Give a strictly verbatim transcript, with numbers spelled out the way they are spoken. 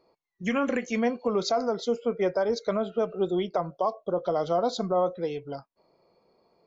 I un enriquiment colossal dels seus propietaris que no es va produir tampoc però que aleshores semblava creïble.